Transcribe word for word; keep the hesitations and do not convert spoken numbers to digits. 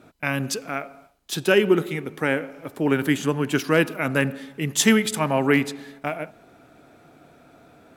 And uh, today we're looking at the prayer of Paul in Ephesians one we've just read, and then in two weeks' time I'll read uh,